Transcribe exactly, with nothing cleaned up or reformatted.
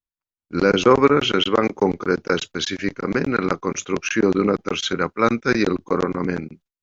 Les obres es van concretar específicament en la construcció d'una tercera planta i el coronament.